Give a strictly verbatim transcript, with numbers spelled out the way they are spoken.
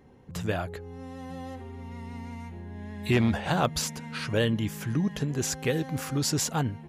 Werk. Im Herbst schwellen die Fluten des gelben Flusses an.